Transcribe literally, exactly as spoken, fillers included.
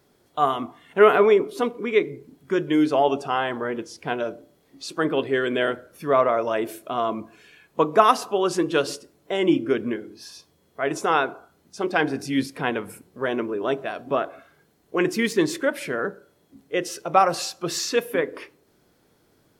Um, and I mean, some, we get good news all the time, right? It's kind of sprinkled here and there throughout our life. Um, but gospel isn't just any good news, right? It's not, sometimes it's used kind of randomly like that. But when it's used in Scripture, it's about a specific